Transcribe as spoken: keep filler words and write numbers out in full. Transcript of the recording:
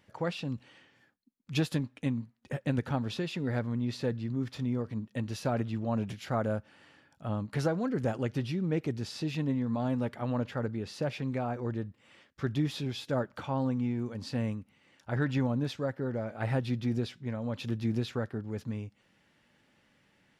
Question, just in, in, in the conversation we were having when you said you moved to New York and, and decided you wanted to try to, um, cause I wondered that, like, did you make a decision in your mind? Like, I want to try to be a session guy, or did producers start calling you and saying, I heard you on this record. I, I had you do this, you know, I want you to do this record with me.